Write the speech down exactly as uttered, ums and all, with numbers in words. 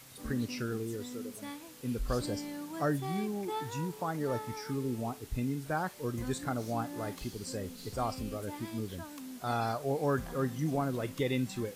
prematurely or sort of in the process. Are you, do you find you're like, you truly want opinions back, or do you just kind of want like people to say, it's Austin, brother, keep moving? Uh, or, or, or you want to like get into it